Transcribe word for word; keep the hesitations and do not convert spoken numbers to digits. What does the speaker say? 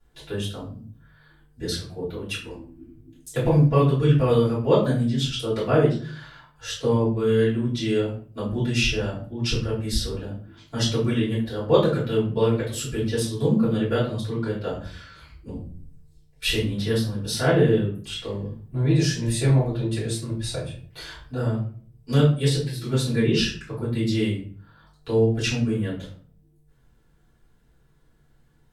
То есть там без какого-то вот типа Я помню, правда, были, правда, работы, наверно, единственное, что добавить, чтобы люди на будущее лучше прописывали. Потому что были некоторые работы, которые была какая-то суперинтересная задумка, но ребята настолько это, ну, вообще неинтересно написали, что Ну, видишь, не все могут интересно написать. Да. Но если ты, с другой стороны, горишь какой-то идеей, то почему бы и нет?